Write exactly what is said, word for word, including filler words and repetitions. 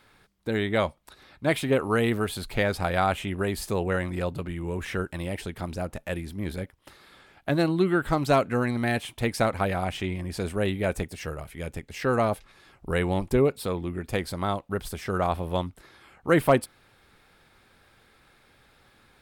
There you go. Next, you get Rey versus Kaz Hayashi. Rey's still wearing the L W O shirt, and he actually comes out to Eddie's music. And then Luger comes out during the match, takes out Hayashi, and he says, Rey, you got to take the shirt off. You got to take the shirt off. Rey won't do it, so Luger takes him out, rips the shirt off of him. Rey fights.